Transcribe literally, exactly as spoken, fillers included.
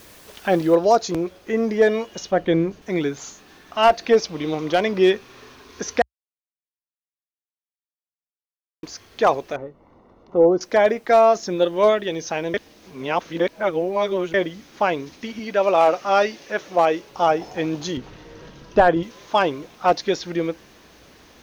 And you are watching Indian spoken English. आज के इस वीडियो में हम जानेंगे स्कैडी क्या होता है। तो स्कैडी का सिमिलर वर्ड यानी साइनोनिम या फिर fine T E double R I F Y I N G terrifying. आज के इस वीडियो में